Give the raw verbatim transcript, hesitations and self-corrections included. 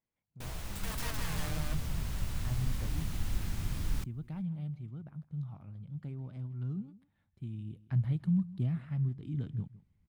Thì với cá nhân em thì với bản thân họ là những ca ô lờ lớn thì anh thấy có mức giá hai mươi tỷ lợi nhuận